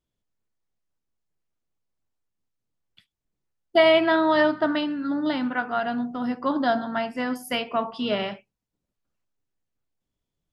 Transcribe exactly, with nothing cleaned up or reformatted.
Sei, não, eu também não lembro agora, não tô recordando, mas eu sei qual que é.